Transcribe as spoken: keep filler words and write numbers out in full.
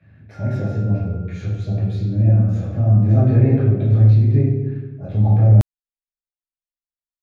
C'est vrai que c'est assez dangereux. Puis surtout, ça peut aussi donner un certain désintérêt pour d'autres activités. À ton compagnon